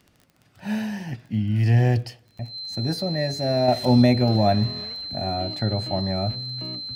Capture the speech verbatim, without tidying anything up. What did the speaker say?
Eat it. So this one is uh, Omega one uh, turtle formula.